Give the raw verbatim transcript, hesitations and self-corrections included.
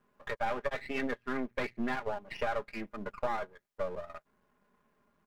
Because I was actually in this room facing that wall, and the shadow came from the closet. So, uh,